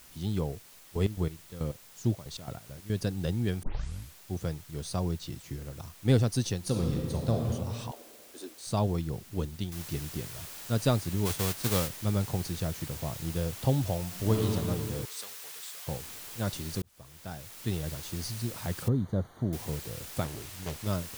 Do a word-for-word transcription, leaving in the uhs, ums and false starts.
已经有微微的舒缓下来了，因为在能源部分有稍微解决了啦，没有像之前这么严重，但我不说它好，就是稍微有稳定一点点啦。那这样子，如果说这个慢慢控制下去的话，你的通膨不会影响到你的生活的时候，那其实这个房贷对你来讲其实是还可以在负荷的范围内。那